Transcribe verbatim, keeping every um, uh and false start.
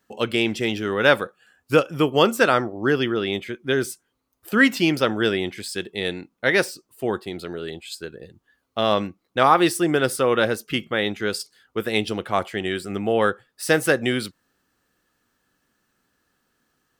a game changer or whatever. The the ones that I'm really, really interested, there's three teams I'm really interested in. I guess four teams I'm really interested in. Um, now, obviously, Minnesota has piqued my interest with the Angel McCoughtry news. And the more, since that news